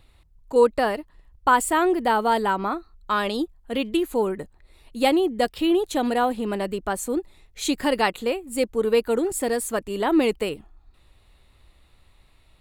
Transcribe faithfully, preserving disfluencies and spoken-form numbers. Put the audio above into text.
कोटर, पासांग दावा लामा आणि रिड्डीफोर्ड यांनी दखिणी चमराव हिमनदीपासून शिखर गाठले जे पूर्वेकडून सरस्वतीला मिळते.